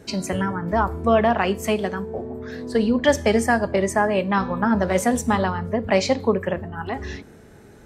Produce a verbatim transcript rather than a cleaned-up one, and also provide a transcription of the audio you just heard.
எல்லாம் வந்து அப்வர்டாக ரைட் சைடில் தான் போகும். ஸோ யூட்ரஸ் பெருசாக பெருசாக என்ன ஆகும்னா அந்த வெசல்ஸ் மேலே வந்து ப்ரெஷர் கொடுக்கறதுனால